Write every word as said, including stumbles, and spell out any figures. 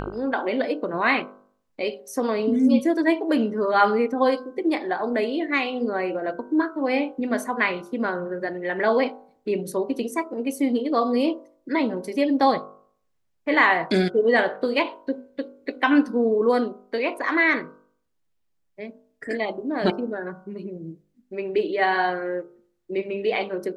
cũng động đến lợi ích của nó ấy. Đấy, xong rồi ừ. ngày trước tôi thấy cũng bình thường thì thôi, cũng tiếp nhận là ông đấy hai người gọi là có khúc mắc thôi ấy. Nhưng mà sau này khi mà dần dần làm lâu ấy thì một số cái chính sách, những cái suy nghĩ của ông ấy nó ảnh hưởng trực tiếp đến tôi. Thế là ừ. từ bây giờ là tôi ghét, tôi, tôi, tôi căm thù luôn, tôi ghét dã man. Thế nên là đúng là khi mà mình mình bị uh, mình mình bị ảnh hưởng trực